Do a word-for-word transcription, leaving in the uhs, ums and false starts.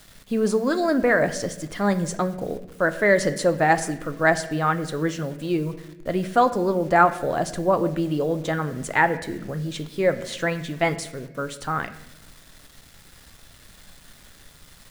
He was a little embarrassed as to telling his uncle, for affairs had so vastly progressed beyond his original view that he felt a little doubtful as to what would be the old gentleman's attitude when he should hear of the strange events for the first time.